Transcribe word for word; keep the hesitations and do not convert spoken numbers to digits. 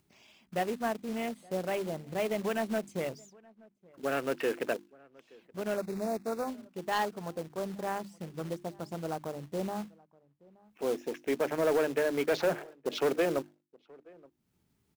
David Martínez de Raiden. Raiden, buenas noches. Buenas noches, ¿qué tal? Bueno, lo primero de todo, ¿qué tal? ¿Cómo te encuentras? ¿En dónde estás pasando la cuarentena? Pues estoy pasando la cuarentena en mi casa, por suerte, no,